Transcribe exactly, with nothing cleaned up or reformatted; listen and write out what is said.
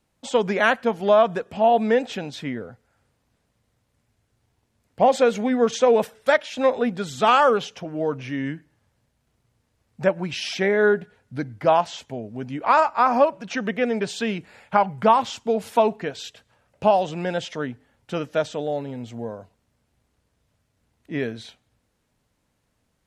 Also, the act of love that Paul mentions here. Paul says, we were so affectionately desirous towards you that we shared the gospel with you. I, I hope that you're beginning to see how gospel-focused Paul's ministry to the Thessalonians were, is.